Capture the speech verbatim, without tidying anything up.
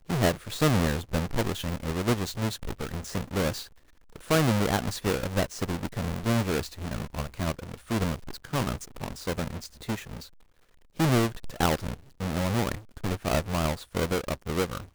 He had for some years been publishing a religious newspaper in Saint Louis, but finding the atmosphere of that city becoming dangerous to him on account of the freedom of his comments upon Southern institutions, he moved to Alton, in Illinois, twenty-five miles further up the river.